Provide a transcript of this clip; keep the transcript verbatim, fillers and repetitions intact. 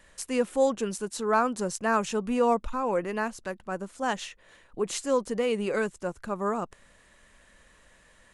The effulgence that surrounds us now shall be o'erpowered in aspect by the flesh, which still today the earth doth cover up.